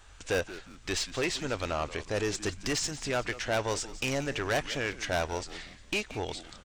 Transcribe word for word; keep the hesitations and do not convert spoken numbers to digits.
the displacement of an object, that is, the distance the object travels and the direction it travels, equals